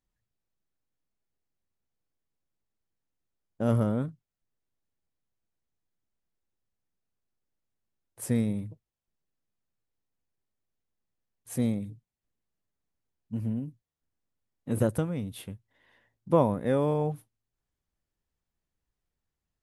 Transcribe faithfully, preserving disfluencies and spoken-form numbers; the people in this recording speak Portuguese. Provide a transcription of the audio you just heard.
Aham, sim, sim, uhum, exatamente. Bom, eu